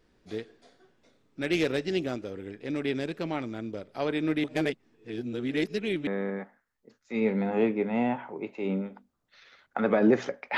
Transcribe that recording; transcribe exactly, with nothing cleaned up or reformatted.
நடிகர் ரஜினிகாந்த் அவர்கள் என்னுடைய நெருக்கமான நண்பர். அவர் என்னுடைய இந்த كتير من غير جناح وايه تاني انا بألف لك